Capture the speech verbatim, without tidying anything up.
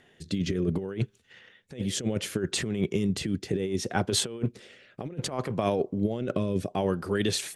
D J Ligori. Thank you so much for tuning into today's episode. I'm going to talk about one of our greatest